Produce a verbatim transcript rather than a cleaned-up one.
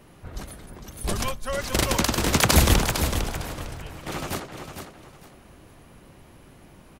Remote turret deployed.